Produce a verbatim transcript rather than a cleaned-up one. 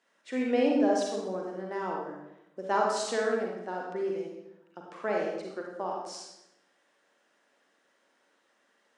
She remained thus for more than an hour, without stirring and without breathing, a prey to her thoughts.